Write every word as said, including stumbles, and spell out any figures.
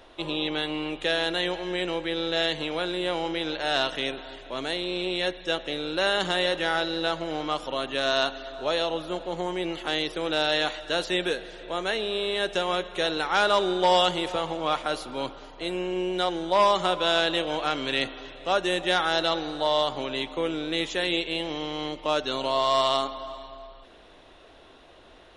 من كان يؤمن بالله واليوم الآخر ومن يتق الله يجعل له مخرجا ويرزقه من حيث لا يحتسب ومن يتوكل على الله فهو حسبه إن الله بالغ أمره قد جعل الله لكل شيء قدرا.